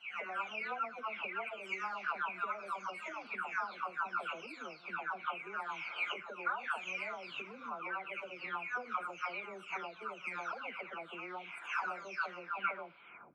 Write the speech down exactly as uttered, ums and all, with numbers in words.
La gran mayoría no se conseguía peregrinar hasta Santiago de Compostela sin pasar por Santo Toribio, sin pasar por Líbano. Este lugar también era en sí mismo el lugar de peregrinación por los poderes curativos y milagrosos que se le atribuían a los restos del Santo Dios.